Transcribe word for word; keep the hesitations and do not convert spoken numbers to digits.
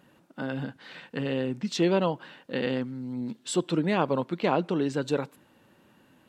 eh, eh, dicevano, ehm, sottolineavano più che altro le esagerazioni